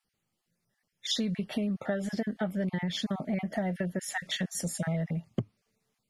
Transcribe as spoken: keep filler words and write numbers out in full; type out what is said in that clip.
She became president of the National Anti-Vivisection Society.